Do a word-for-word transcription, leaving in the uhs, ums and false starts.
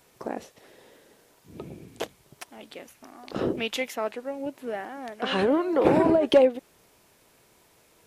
class. I guess not. Matrix algebra? What's that? I don't know. Like I.